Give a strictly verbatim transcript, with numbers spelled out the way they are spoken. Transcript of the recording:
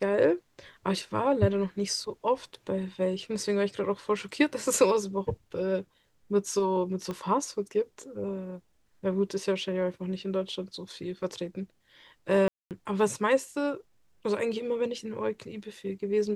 geil. Aber ich war leider noch nicht so oft bei welchen. Deswegen war ich gerade auch voll schockiert, dass es sowas überhaupt äh, mit so, mit so Fastfood gibt. Äh, ja gut, ist ja wahrscheinlich einfach nicht in Deutschland so viel vertreten. Aber das meiste, also eigentlich immer, wenn ich in einem All-You-Can-Eat-Buffet gewesen